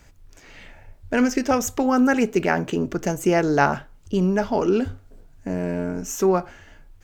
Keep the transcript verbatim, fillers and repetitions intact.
Men om man ska ta och spåna lite grann kring potentiella innehåll, så